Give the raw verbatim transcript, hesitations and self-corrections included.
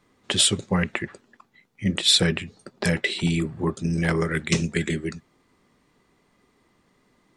Disappointed, he decided that he would never again believe in